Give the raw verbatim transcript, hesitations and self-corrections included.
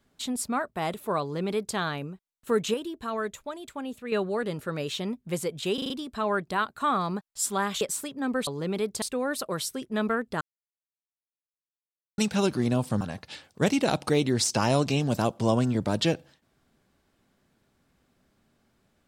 smart bed for a limited time. For J D Power twenty twenty-three award information, visit j d power dot com slash Sleep Number limited to stores or sleep number dot com. Pellegrino from Monic. Ready to upgrade your style game without blowing your budget?